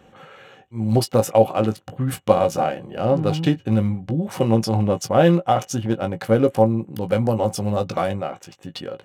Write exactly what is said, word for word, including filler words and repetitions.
muss das auch alles prüfbar sein. Ja, mhm. Das steht in einem Buch von neunzehnhundertzweiundachtzig, wird eine Quelle von November neunzehnhundertdreiundachtzig zitiert.